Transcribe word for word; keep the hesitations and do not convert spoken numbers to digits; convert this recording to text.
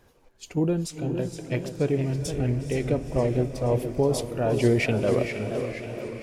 Students conduct experiments and take up projects of post-graduation level.